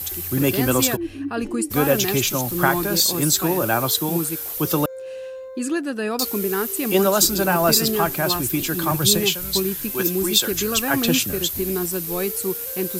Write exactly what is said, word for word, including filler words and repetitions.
Remaking middle school good educational practice in school and out of school with the In the Lessons in Adolescence podcast, we feature conversations with researchers, practitioners,